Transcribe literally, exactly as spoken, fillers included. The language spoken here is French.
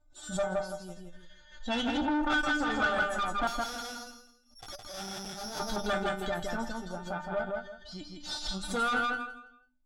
J'avais beaucoup pensé sur les maladies autour de la médication, toutes ces affaires-là, puis je trouve ça